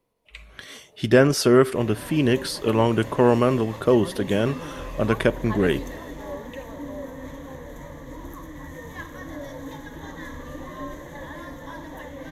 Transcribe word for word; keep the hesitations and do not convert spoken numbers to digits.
He then served on the "Phoenix" along the Coromandel Coast again under Captain Gray.